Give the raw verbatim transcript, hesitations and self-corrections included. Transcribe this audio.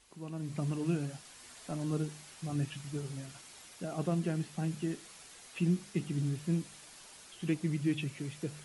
kullanan insanlar oluyor ya. Ben onları ben nefret ediyorum yani. Ya adam gelmiş sanki film ekibindesin, sürekli video çekiyor işte.